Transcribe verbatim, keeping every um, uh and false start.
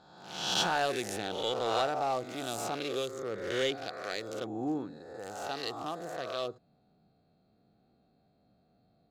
child example. But what about, you know, somebody goes through a breakup, right? It's a wound. Some, it's not just like, oh,